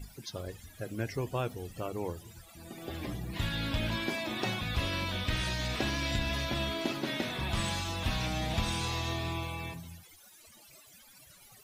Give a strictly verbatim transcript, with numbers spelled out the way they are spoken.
website at metro bible dot org.